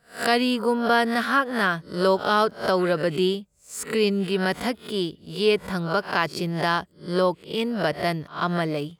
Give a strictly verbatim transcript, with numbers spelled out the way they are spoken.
ꯀꯔꯤꯒꯨꯝꯕ ꯅꯍꯥꯛꯅ log out ꯇꯧꯔꯕꯗꯤ, ꯁꯀ꯭ꯔꯤꯟꯒꯤ ꯃꯊꯛꯀꯤ ꯌꯦꯠ ꯊꯪꯕ ꯀꯥꯆꯤꯟꯗ ꯂꯣꯒ ꯏꯟ ꯕꯇꯟ ꯑꯃ ꯂꯩ꯫